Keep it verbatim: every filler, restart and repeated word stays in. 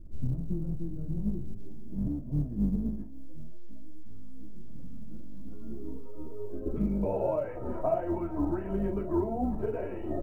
Boy, I was really in the groove today.